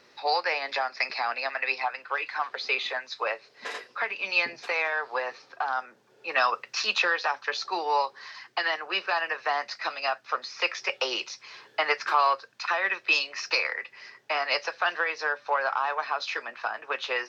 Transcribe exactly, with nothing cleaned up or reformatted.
whole day in Johnson County. I'm going to be having great conversations with credit unions there, with, um, you know, teachers after school. And then we've got an event coming up from six to eight, and it's called Tired of Being Scared. And it's a fundraiser for the Iowa House Truman Fund, which is